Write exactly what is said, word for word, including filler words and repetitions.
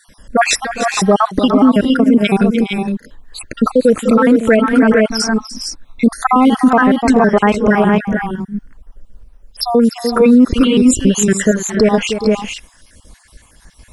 Rush while beating the covenant, with fine fragrance, and fine heart to a light brown. So green peas pieces of dish dish.